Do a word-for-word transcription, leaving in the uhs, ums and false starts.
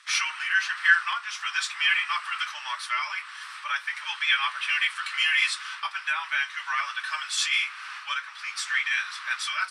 showed leadership here, not just for this community, not for the Comox Valley, but I think it will be an opportunity for communities up and down Vancouver Island to come and see what a complete street is. And so that's